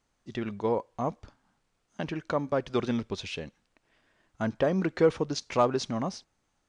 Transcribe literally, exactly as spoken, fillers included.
it will go up and it will come back to the original position. And time required for this travel is known as